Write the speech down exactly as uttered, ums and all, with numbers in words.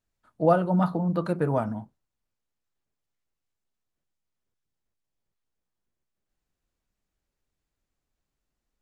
o algo más con un toque peruano.